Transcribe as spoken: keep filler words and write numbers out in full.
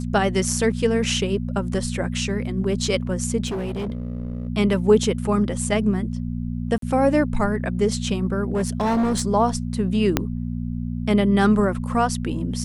by the circular shape of the structure in which it was situated, and of which it formed a segment, the farther part of this chamber was almost lost to view, and a number of crossbeams